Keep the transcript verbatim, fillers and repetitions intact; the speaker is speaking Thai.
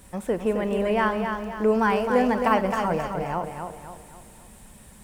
หนังสือพิมพ์วันนี้หรือยังรู้ไหมเรื่องนั้นกลายเป็นข่าวใหญ่แล้ว